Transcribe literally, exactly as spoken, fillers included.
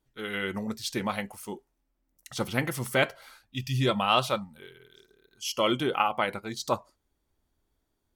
øh, nogle af de stemmer, han kunne få. Så hvis han kan få fat i de her meget sådan øh, stolte arbejderister,